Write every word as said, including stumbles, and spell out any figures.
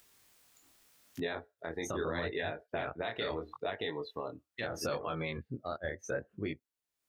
Yeah, I think Something you're right. Like yeah, that, that, yeah, that game so, was that game was fun. Yeah, so I mean, uh, like I said, we